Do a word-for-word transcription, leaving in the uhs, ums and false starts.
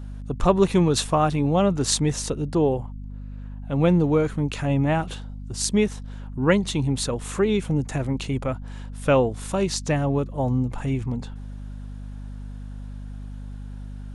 The publican was fighting one of the smiths at the door, and when the workman came out, the smith, wrenching himself free from the tavern keeper, fell face downward on the pavement.